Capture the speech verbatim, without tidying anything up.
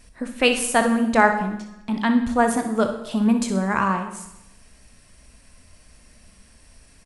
Her face suddenly darkened. An unpleasant look came into her eyes.